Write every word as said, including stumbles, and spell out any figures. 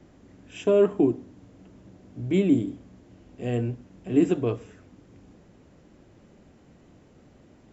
Sherwood Billy and Elizebeth